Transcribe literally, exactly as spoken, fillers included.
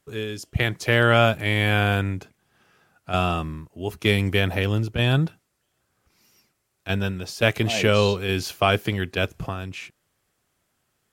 is Pantera and um, Wolfgang Van Halen's band. And then the second nice. show is Five Finger Death Punch